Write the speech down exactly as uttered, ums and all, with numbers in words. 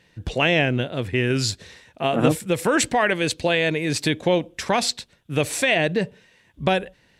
plan of his. Uh, uh-huh. the, the first part of his plan is to, quote, trust the Fed, but